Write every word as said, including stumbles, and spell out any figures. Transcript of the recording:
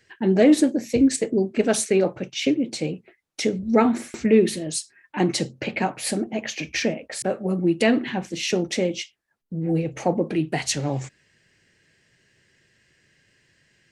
And those are the things that will give us the opportunity to rough losers and to pick up some extra tricks. But when we don't have the shortage, we're probably better off.